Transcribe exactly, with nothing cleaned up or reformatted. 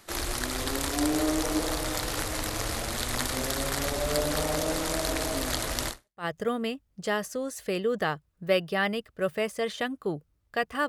पात्रों में जासूस फेलुदा, वैज्ञानिक प्रोफेसर शंकु, कथा